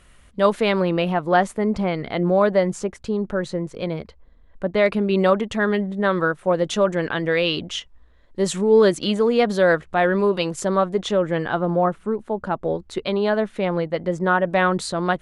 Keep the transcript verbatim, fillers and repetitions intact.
No family may have less than ten and more than sixteen persons in it, but there can be no determined number for the children under age. This rule is easily observed by removing some of the children of a more fruitful couple to any other family that does not abound so much